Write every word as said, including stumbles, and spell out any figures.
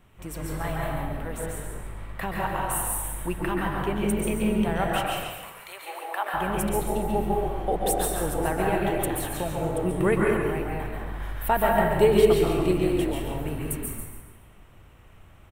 It is on line and press. Cover us. We come against any interruption. Against all evil obstacles, barrier gates, and strongholds. We break them right now. Father, today shall be the day that you have made.